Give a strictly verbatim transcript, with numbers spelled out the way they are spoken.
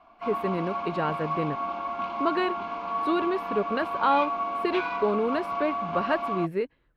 حصہٕ نِنُک اجازت دِنہٕ، مگر ژوٗرمِس رُکنس آو صرف قونوٗنس پٮ۪ٹھ بحث وِزِ